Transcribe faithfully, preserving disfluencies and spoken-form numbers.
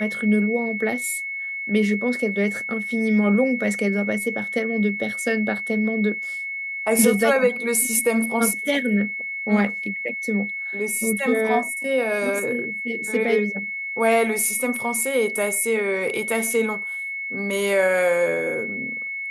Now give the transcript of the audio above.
mettre une loi en place, mais je pense qu'elle doit être infiniment longue parce qu'elle doit passer par tellement de personnes, par tellement de, Ah, de surtout valeurs avec le système français. internes. Mm. Ouais, exactement. Le Donc, système euh, français, non, euh, c'est c'est- c'est pas le, évident. ouais, le système français est assez, euh, est assez long. Mais, euh,